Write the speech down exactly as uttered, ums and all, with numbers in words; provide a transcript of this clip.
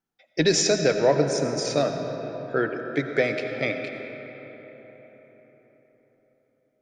It is said that Robinson's son heard Big Bank Hank.